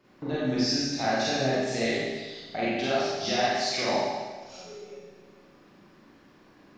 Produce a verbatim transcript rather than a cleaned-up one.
That Missus Thatcher had said, "I trust Jack Straw."